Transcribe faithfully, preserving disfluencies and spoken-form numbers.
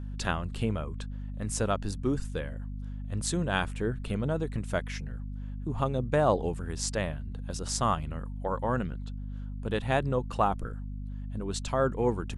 Town came out and set up his booth there, and soon after came another confectioner, who hung a bell over his stand as a sign or, or ornament, but it had no clapper, and it was tarred over to